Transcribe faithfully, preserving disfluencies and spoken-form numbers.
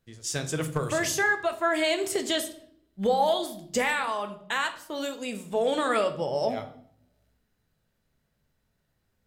He's a sensitive person. For sure, but for him to just walls down, absolutely vulnerable. Yeah.